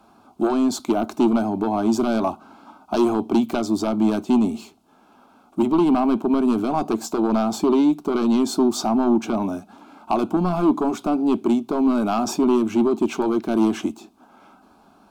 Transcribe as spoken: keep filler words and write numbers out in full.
vojensky aktívneho Boha Izraela a jeho príkazu zabíjať iných. V Biblii máme pomerne veľa textov o násilí, ktoré nie sú samoučelné, ale pomáhajú konštantne prítomné násilie v živote človeka riešiť.